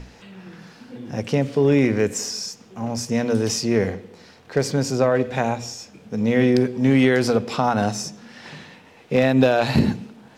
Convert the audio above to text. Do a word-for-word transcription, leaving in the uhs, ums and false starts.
I can't believe it's almost the end of this year. Christmas has already passed. The New Year's is upon us. And uh,